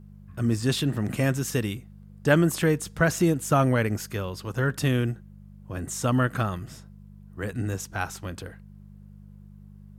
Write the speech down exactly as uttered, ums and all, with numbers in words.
a musician from Kansas City, demonstrates prescient songwriting skills with her tune, When Summer Comes, written this past winter.